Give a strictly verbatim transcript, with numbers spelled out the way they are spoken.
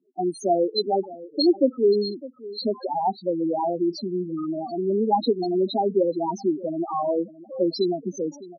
And so it like basically took off the reality T V drama. And when you watch it again, which I did last weekend, all thirteen episodes,